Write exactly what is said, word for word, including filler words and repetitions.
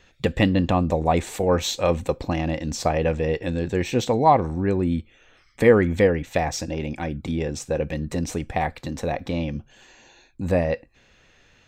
dependent on the life force of the planet inside of it. And there's just a lot of really very, very fascinating ideas that have been densely packed into that game that